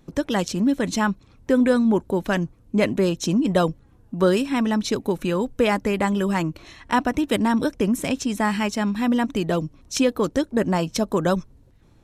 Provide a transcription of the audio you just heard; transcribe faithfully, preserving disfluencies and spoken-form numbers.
tức là chín mươi phần trăm, tương đương một cổ phần nhận về chín nghìn đồng. Với hai mươi lăm triệu cổ phiếu pê a tê đang lưu hành, Apatit Việt Nam ước tính sẽ chi ra hai trăm hai mươi lăm tỷ đồng chia cổ tức đợt này cho cổ đông.